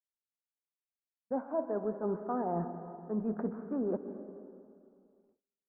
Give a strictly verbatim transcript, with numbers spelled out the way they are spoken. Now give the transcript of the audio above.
The heather was on fire, and you could see it.